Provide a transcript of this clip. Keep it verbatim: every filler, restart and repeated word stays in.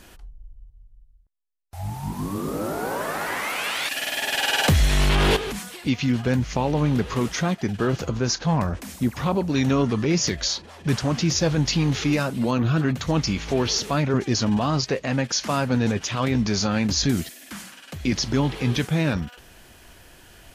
If you've been following the protracted birth of this car, you probably know the basics. The twenty seventeen Fiat one twenty-four Spider is a Mazda M X five in an Italian-designed suit. It's built in Japan.